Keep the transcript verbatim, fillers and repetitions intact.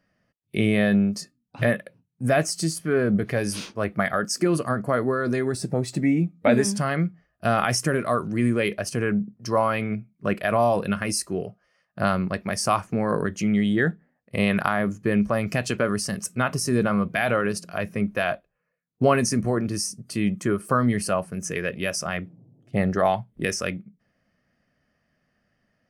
And, and that's just because like my art skills aren't quite where they were supposed to be by mm-hmm. this time. Uh, I started art really late. I started drawing like at all in high school, um, like my sophomore or junior year. And I've been playing catch up ever since. Not to say that I'm a bad artist. I think that one, it's important to to to affirm yourself and say that, yes, I can draw. Yes, I